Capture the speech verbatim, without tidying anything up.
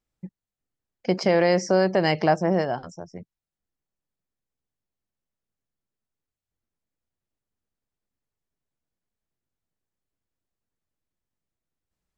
Qué chévere eso de tener clases de danza, sí.